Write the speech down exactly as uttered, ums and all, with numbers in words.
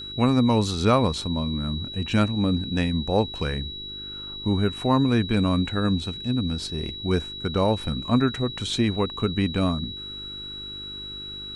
One of the most zealous among them, a gentleman named Bulkeley, who had formerly been on terms of intimacy with Godolphin, undertook to see what could be done.